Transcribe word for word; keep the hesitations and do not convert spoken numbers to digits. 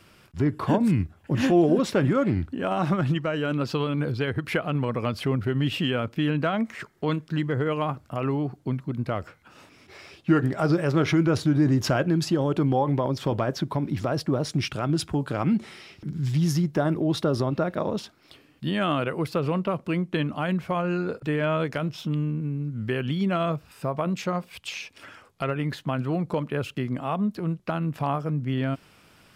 Willkommen und frohe Ostern, Jürgen. Ja, mein lieber Jan, das war eine sehr hübsche Anmoderation für mich hier. Vielen Dank und liebe Hörer, hallo und guten Tag. Jürgen, also erstmal schön, dass du dir die Zeit nimmst, hier heute Morgen bei uns vorbeizukommen. Ich weiß, du hast ein strammes Programm. Wie sieht dein Ostersonntag aus? Ja, der Ostersonntag bringt den Einfall der ganzen Berliner Verwandtschaft. Allerdings, mein Sohn kommt erst gegen Abend und dann fahren wir